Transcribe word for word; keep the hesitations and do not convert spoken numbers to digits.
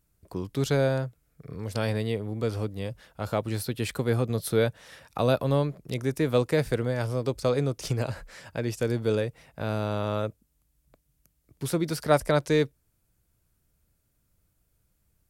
kultuře, možná jich není vůbec hodně a chápu, že se to těžko vyhodnocuje, ale ono někdy ty velké firmy, já jsem na to psal i Notína, a když tady byli, uh, působí to zkrátka na ty